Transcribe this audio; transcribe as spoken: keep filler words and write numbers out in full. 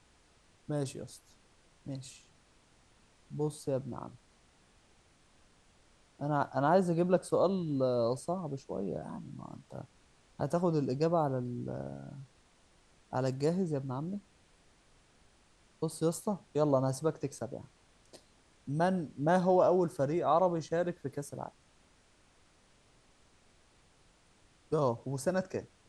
ماشي يا اسطى. ماشي. بص يا ابن عم، انا انا عايز اجيب لك سؤال آه، صعب شويه يعني. ما انت هتاخد الاجابه على ال... على الجاهز يا ابن عمي. بص يا اسطى، يلا انا هسيبك تكسب يعني. من ما هو اول فريق عربي شارك في كاس العالم؟ اه، وسنه كام؟